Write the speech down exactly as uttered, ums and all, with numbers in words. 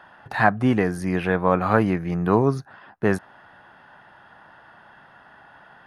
تبدیل زیرروالهای ویندوز به